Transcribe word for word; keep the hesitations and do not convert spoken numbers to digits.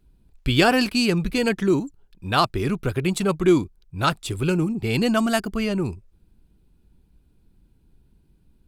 పిఆర్ఎల్కి ఎంపికైనట్లు నా పేరు ప్రకటించినప్పుడు నా చెవులను నేనే నమ్మలేకపోయాను!